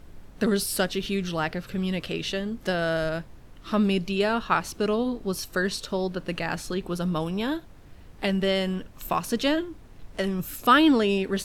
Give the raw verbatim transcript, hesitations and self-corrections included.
there was such a huge lack of communication. The Hamidiya hospital was first told that the gas leak was ammonia, and then phosphagen, and finally